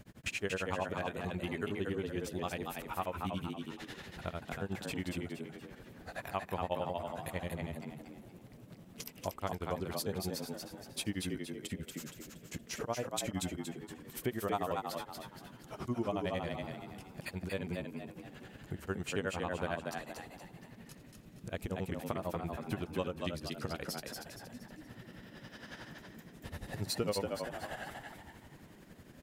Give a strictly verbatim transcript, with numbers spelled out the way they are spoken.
share how that in the early years of his life, how he uh, turned to alcohol and all kinds of other sins to, to, to, to, to try to figure out who I am. And then, then we've heard him share how that, that can only be found through the blood of Jesus Christ. And so,